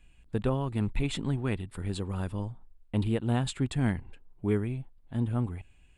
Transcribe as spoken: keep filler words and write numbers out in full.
The dog impatiently waited for his arrival, and he at last returned, weary and hungry.